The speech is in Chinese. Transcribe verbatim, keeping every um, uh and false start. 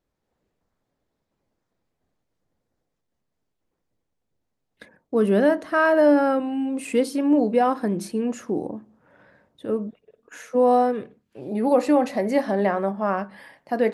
我觉得他的嗯学习目标很清楚，就比如说，你如果是用成绩衡量的话，他对